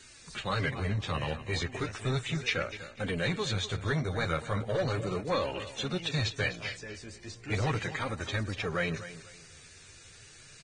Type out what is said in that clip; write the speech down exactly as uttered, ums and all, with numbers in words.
Climate Wind Tunnel is equipped for the future and enables us to bring the weather from all over the world to the test bench. In order to cover the temperature range